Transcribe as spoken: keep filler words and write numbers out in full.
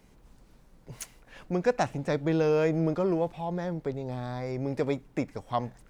มึงก็ตัดสินใจไปเลยมึงก็รู้ว่าพ่อแม่มึงเป็นยังไงมึงจะไปติดกับความ